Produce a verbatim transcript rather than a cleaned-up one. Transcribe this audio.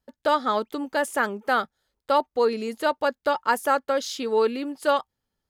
पत्तो हांव तुमकां सांगतां तो पयलींचो पत्तो आसा तो शिवोलीमचो